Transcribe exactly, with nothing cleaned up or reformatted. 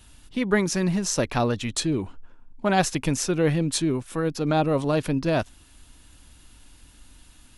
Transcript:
He brings in his psychology too. One has to consider him too, for it's a matter of life and death.